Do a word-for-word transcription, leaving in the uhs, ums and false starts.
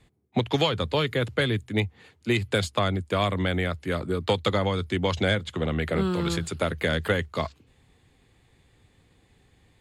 Mutta kun voitat oikeat pelit, niin Liechtensteinit ja Armeniat ja, ja totta kai voitettiin Bosnia-Herzegovina, mikä mm. nyt oli sitten se tärkeä, ja Kreikka